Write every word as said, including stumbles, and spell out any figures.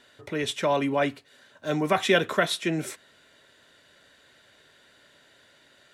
replace Charlie Wyke. And we've actually had a question. F-